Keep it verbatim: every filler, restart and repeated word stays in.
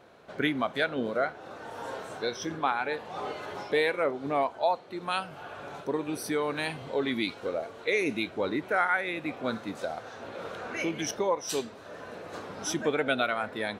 prima pianura verso il mare per una ottima produzione olivicola e di qualità e di quantità. Sul discorso si potrebbe andare avanti anche